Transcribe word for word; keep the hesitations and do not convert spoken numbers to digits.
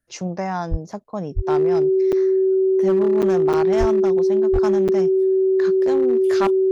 중대한 사건이 있다면 대부분은 말해야 한다고 생각하는데 가끔 갑